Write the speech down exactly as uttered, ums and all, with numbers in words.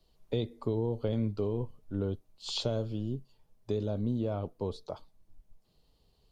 È correndo le chiavi della mia posta.